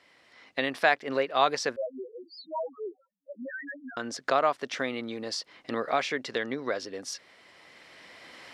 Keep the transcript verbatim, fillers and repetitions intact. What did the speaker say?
And in fact, in late August of that year, got off the train in Eunice and were ushered to their new residence.